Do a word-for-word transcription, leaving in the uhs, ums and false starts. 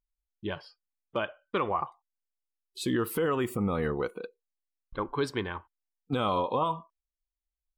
Yes, but it's been a while. So you're fairly familiar with it. Don't quiz me now. No, well,